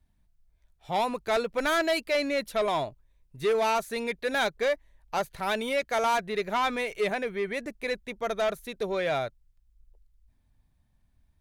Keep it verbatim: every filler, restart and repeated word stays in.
हम कल्पना नहि कयने छलहुँ जे वाशिंगटनक स्थानीय कलादीर्घामे एहन विविध कृति प्रदर्शित होयत।